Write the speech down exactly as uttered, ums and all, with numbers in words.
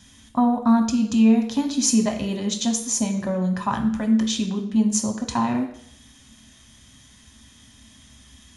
Oh, Auntie dear, can't you see that Ada is just the same girl in cotton print that she would be in silk attire?